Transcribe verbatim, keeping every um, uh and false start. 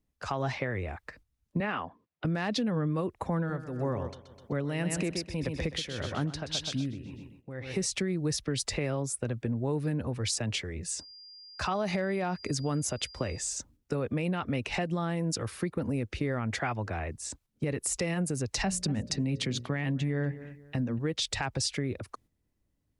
Kalahariak. Now, imagine a remote corner of the world where landscapes paint a picture of untouched beauty, where history whispers tales that have been woven over centuries. Kalahariak is one such place, though it may not make headlines or frequently appear on travel guides. Yet it stands as a testament to nature's grandeur and the rich tapestry of